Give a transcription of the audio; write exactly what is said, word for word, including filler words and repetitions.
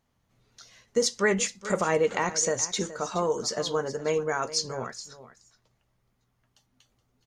This bridge provided access to Cohoes as one of the main routes north.